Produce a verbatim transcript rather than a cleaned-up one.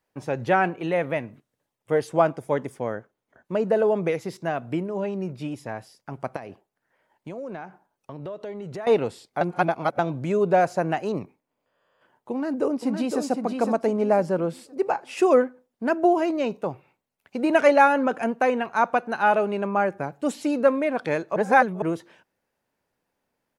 sa John eleven, verse one to forty-four, may dalawang beses na binuhay ni Jesus ang patay. Yung una, ang daughter ni Jairus, ang anak-ngatang byuda sa Nain. Kung nandoon si Kung Jesus nandoon sa si pagkamatay Jesus, ni Lazarus, di ba, sure, nabuhay niya ito. Hindi na kailangan mag-antay ng apat na araw ni na Martha to see the miracle of Lazarus.